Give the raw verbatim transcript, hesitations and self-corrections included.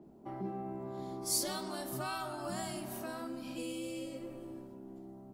Somewhere far away from here.